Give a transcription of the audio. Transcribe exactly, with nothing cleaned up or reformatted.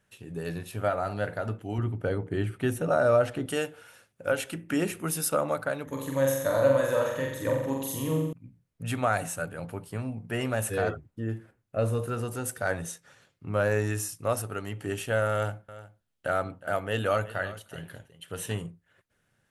E daí a gente vai lá no mercado público, pega o peixe, porque sei lá, eu acho que aqui é. Eu acho que peixe por si só é uma carne um pouquinho mais cara, mas eu acho que aqui é um pouquinho demais, sabe? É um pouquinho bem mais caro Sei. que as outras outras carnes. Mas, nossa, pra mim peixe é a, é a, é a melhor carne que tem, cara. Tipo assim.